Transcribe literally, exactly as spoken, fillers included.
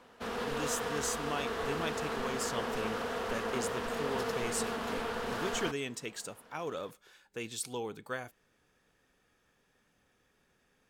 This this might they might take away something that is the core basic game. Witcher they didn't take stuff out of, they just lowered the graphics.